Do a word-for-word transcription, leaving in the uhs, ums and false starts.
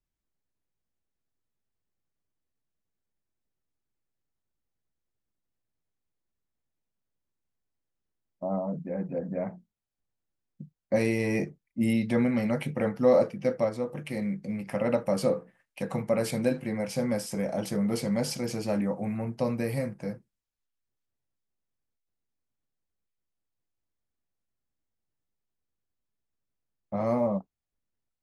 Ah, ya, ya, ya. Eh, y yo me imagino que, por ejemplo, a ti te pasó, porque en, en mi carrera pasó, que a comparación del primer semestre al segundo semestre se salió un montón de gente. Ah,